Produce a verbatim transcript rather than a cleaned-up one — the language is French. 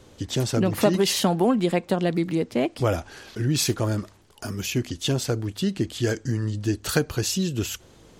qui tient sa Donc boutique. Donc Fabrice Chambon, le directeur de la bibliothèque. Voilà. Lui, c'est quand même un monsieur qui tient sa boutique et qui a une idée très précise de ce